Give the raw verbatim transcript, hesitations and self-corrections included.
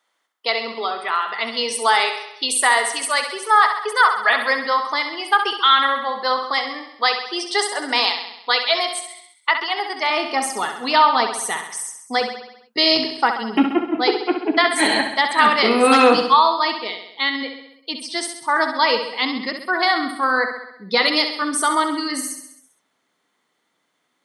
getting a blowjob, and he's like, he says, he's like, he's not, he's not Reverend Bill Clinton, he's not the Honorable Bill Clinton, like, he's just a man. Like, and it's, at the end of the day, guess what? We all like sex. Like, big fucking, like, that's, that's how it is. Like, we all like it, and it's just part of life, and good for him for getting it from someone who's